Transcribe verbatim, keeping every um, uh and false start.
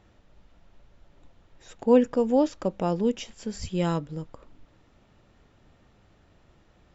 сколько воска получится с яблок